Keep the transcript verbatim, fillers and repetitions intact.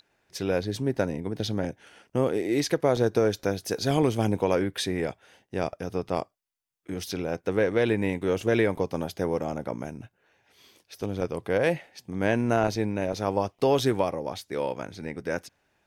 Silleen siis mitä niinku, mitä se meidän? No iskä pääsee töistä ja se, se haluaisi vähän niinku olla yksin ja, ja, ja tota, just silleen, että veli niinku, jos veli on kotona, sitten ei voida ainakaan mennä. Sitten oli se, että okei, sitten me mennään sinne ja se avaa tosi varovasti oven. Se niinku, tiedät,